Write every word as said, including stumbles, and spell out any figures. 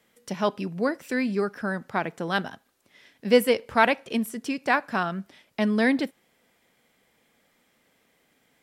to help you work through your current product dilemma. Visit product institute dot com and learn to